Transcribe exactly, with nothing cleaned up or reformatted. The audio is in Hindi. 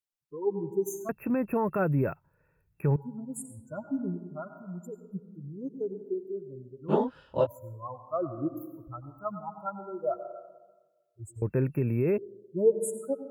तो मुझे सच में चौंका दिया, क्योंकि मैंने सोचा ही नहीं था कि मुझे इतने तरीके के व्यंजनों और सेवाओं का लुत्फ उठाने का मौका मिलेगा। इस होटल के लिए यह एक सुखद